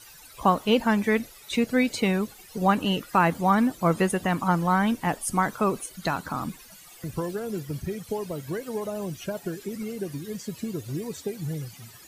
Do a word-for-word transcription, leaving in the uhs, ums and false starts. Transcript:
Call eight hundred, two three two, one eight five one or visit them online at smart coats dot com. The program has been paid for by Greater Rhode Island Chapter eighty-eight of the Institute of Real Estate Management.